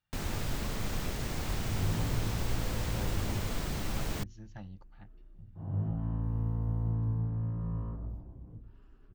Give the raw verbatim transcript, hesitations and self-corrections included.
粉丝在一块。